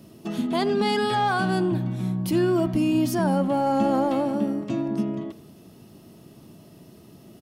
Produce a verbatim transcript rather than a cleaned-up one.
and made love into a piece of art.